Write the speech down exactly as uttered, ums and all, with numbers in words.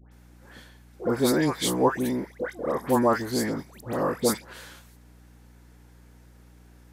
With an ink and working uh, for magazine. Power